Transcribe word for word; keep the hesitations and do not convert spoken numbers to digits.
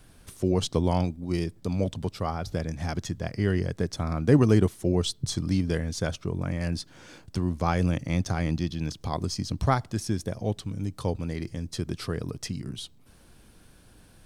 forced, along with the multiple tribes that inhabited that area at that time. They were later forced to leave their ancestral lands through violent anti-indigenous policies and practices that ultimately culminated into the Trail of Tears.